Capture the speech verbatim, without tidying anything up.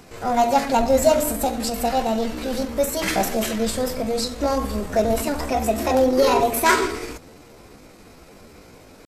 On va dire que la deuxième, c'est celle où j'essaierai d'aller le plus vite possible, parce que c'est des choses que logiquement vous connaissez, en tout cas vous êtes familier avec ça.